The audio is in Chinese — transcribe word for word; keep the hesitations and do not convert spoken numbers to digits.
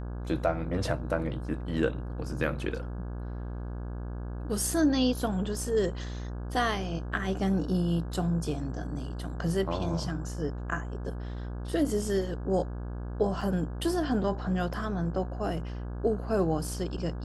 就当勉强当个艺人，我是这样觉得。我是那一种就是在 I 跟 E 中间的那一种，可是偏向是 I 的，哦、所以其实我我很就是很多朋友他们都会误会我是一个